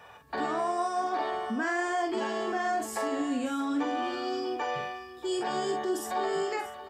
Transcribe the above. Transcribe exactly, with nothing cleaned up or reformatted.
止まりますように君と好きな